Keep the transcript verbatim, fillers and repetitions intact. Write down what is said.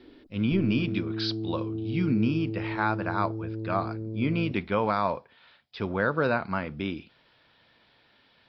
And you need to explode. You need to have it out with God. You need to go out to wherever that might be